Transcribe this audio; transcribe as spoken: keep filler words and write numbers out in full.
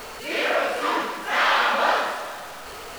Zero, two, nine, one.